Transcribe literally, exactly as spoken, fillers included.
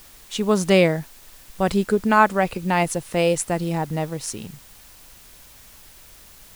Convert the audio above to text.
She was there, but he could not recognize a face that he had never seen.